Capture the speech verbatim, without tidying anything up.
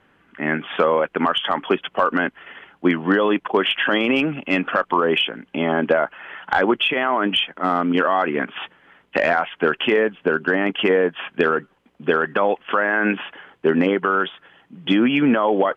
And so at the Marshalltown Police Department, we really push training and preparation. And uh, I would challenge um, your audience to ask their kids, their grandkids, their their adult friends, their neighbors, do you know what